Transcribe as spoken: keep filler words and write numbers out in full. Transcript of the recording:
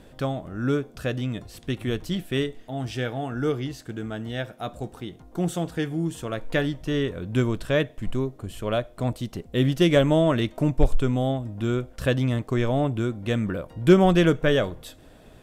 dans le trading spéculatif et en gérant le risque de manière appropriée. Concentrez-vous sur la qualité de vos trades plutôt que sur la quantité. Évitez également les comportements de trading incohérent de gambler. Demandez le payout.